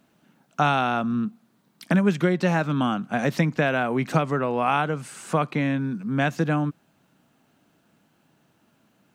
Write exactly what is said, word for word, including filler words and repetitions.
Um, and it was great to have him on. I, I think that uh, we covered a lot of fucking methadone.